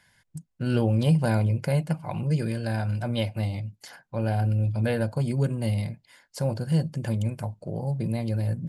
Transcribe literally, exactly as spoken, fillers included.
luồn nhét vào những cái tác phẩm ví dụ như là âm nhạc nè, hoặc là gần đây là có diễu binh nè, xong rồi tôi thấy là tinh thần dân tộc của Việt Nam giờ này